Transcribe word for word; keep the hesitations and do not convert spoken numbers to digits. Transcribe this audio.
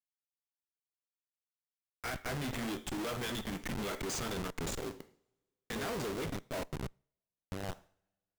I, I need you to love me. I need you to treat me like your son and not your soldier. And that was a wake-up call. Yeah.